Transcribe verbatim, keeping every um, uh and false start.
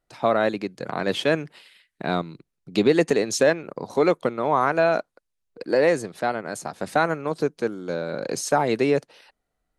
انتحار عالي جدا، علشان أم، جبلة الإنسان خلق إن هو على لازم فعلا أسعى. ففعلا نقطة ال- السعي ديت